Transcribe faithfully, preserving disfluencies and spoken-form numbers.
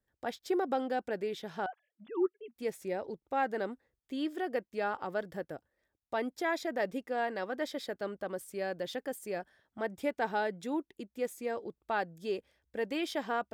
पश्चिमबङ्ग प्रदेशः जूट् इत्यस्य उत्पादनं तीव्रगत्या अवर्धत, पञ्चाशदधिक नवदशशतं तमस्य दशकस्य मध्यतः जूट् इत्यस्य उत्पाद्ये प्रदेशः